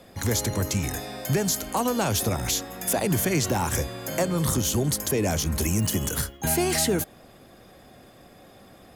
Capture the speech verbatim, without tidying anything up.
Westerkwartier wenst alle luisteraars fijne feestdagen en een gezond tweeduizend drieëntwintig. Veegsurf.